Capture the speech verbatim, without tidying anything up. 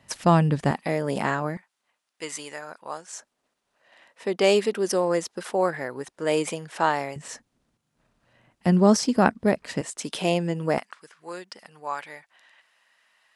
fond of that early hour, busy though it was, for David was always before her with blazing fires. And while she got breakfast he came and went with wood and water,